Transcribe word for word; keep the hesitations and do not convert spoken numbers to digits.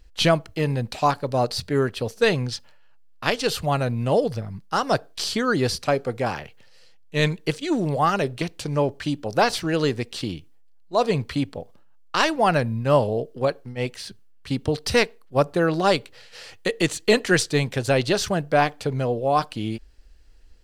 jump in and talk about spiritual things. I just want to know them. I'm a curious type of guy. And if you want to get to know people, that's really the key. Loving people. I want to know what makes people tick, what they're like. It's interesting because I just went back to Milwaukee